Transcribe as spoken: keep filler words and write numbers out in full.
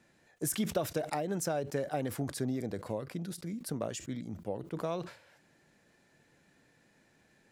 Es gibt auf der einen Seite eine funktionierende Korkindustrie, zum Beispiel in Portugal.